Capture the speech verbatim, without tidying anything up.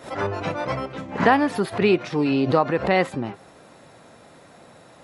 Danas uz priču i dobre pesme